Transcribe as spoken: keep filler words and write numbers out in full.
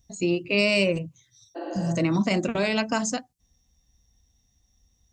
Así que los tenemos dentro de la casa